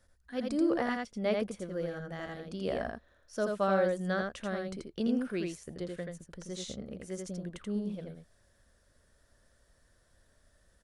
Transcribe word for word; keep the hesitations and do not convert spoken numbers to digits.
I do act negatively on that idea, so far as not trying to increase the difference of position existing between him